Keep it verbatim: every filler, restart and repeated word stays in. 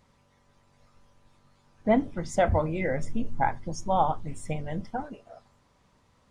Then for several years he practiced law in San Antonio.